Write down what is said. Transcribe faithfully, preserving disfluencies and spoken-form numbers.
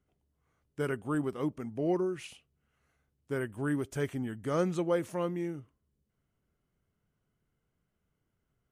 that agree with open borders, that agree with taking your guns away from you.